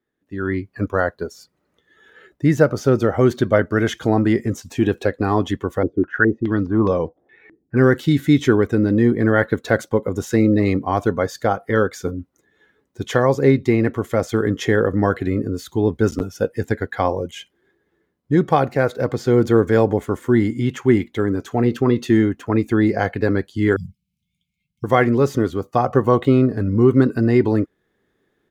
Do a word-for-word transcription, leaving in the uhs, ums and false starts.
theory, and practice. These episodes are hosted by British Columbia Institute of Technology professor Tracy Ronzullo and are a key feature within the new interactive textbook of the same name, authored by Scott Erickson, the Charles A. Dana Professor and Chair of Marketing in the School of Business at Ithaca College. New podcast episodes are available for free each week during the twenty twenty-two twenty-three academic year, providing listeners with thought-provoking and movement-enabling